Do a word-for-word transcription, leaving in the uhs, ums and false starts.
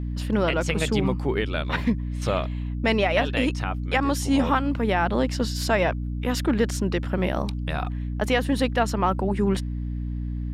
finde ud af at logge på Zoom. Jeg tænker, de må kunne et eller andet. Så men ja, jeg, jeg, tabt, jeg må sige hånden på hjertet, ikke? Så, så jeg, jeg er sgu lidt sådan deprimeret. Ja. Altså, jeg synes ikke, der er så meget god jule.